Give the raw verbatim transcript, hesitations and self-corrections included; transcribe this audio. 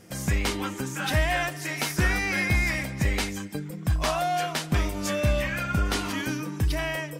Can't you see? Oh, you can't